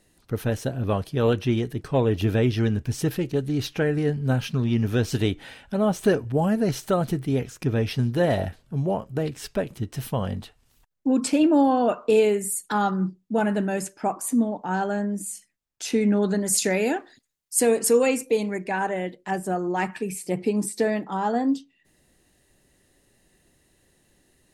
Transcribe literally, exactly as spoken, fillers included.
Professor of Archaeology at the College of Asia and the Pacific at the Australian National University, and asked her why they started the excavation there and what they expected to find. Well, Timor is um, one of the most proximal islands to Northern Australia, so it's always been regarded as a likely stepping stone island.